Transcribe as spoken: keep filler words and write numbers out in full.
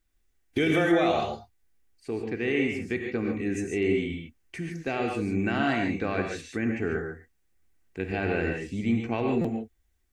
Doing very well. So today's victim is a two thousand nine Dodge Sprinter that had a heating problem.